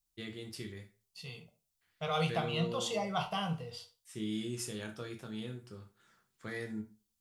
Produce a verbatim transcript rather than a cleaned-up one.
y aquí en Chile. Sí. Pero avistamientos sí hay Pero bastantes. sí, sí hay harto avistamiento. Pueden.